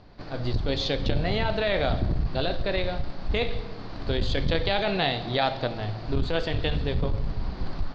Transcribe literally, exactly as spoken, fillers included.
अब जिसको स्ट्रक्चर नहीं याद रहेगा गलत करेगा, ठीक। तो स्ट्रक्चर क्या करना है, याद करना है। दूसरा सेंटेंस देखो,